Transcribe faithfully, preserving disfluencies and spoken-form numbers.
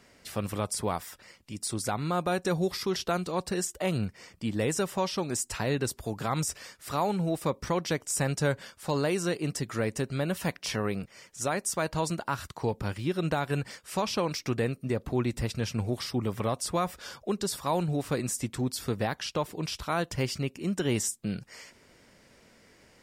von Wrocław. Die Zusammenarbeit der Hochschulstandorte ist eng. Die Laserforschung ist Teil des Programms Fraunhofer Project Center for Laser Integrated Manufacturing. Seit zweitausendacht kooperieren darin Forscher und Studenten der Polytechnischen Hochschule Wrocław und des Fraunhofer Instituts für Werkstoff- und Strahltechnik in Dresden.